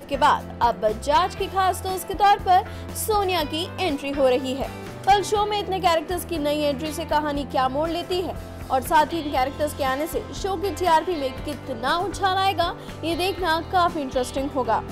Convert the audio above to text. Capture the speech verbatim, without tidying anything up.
के बाद अब जाट की खास दोस्त के तौर पर सोनिया की एंट्री हो रही है। कल शो में इतने कैरेक्टर्स की नई एंट्री से कहानी क्या मोड़ लेती है और साथ ही इन कैरेक्टर्स के आने से शो की टीआरपी में कितना उछाल आएगा, ये देखना काफी इंटरेस्टिंग होगा।